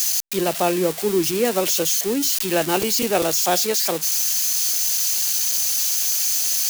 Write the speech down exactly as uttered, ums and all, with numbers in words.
i la paleoecologia dels esculls i l'anàlisi de les fàcies calcàries.